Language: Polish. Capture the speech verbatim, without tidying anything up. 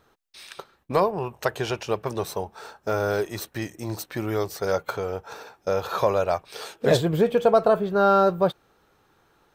No, takie rzeczy na pewno są e, inspi inspirujące jak e, cholera. Wiesz, w życiu trzeba trafić na właśnie